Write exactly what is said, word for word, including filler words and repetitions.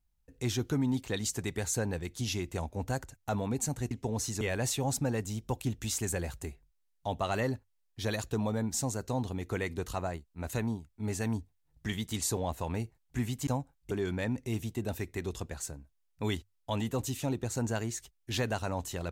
et je communique la liste des personnes avec qui j'ai été en contact à mon médecin traitant. Ils pourront s'isoler et à l'assurance maladie pour qu'ils puissent les alerter. En parallèle, j'alerte moi-même sans attendre mes collègues de travail, ma famille, mes amis. Plus vite ils seront informés, plus vite ils pourront isoler eux-mêmes et éviter d'infecter d'autres personnes. Oui, en identifiant les personnes à risque, j'aide à ralentir la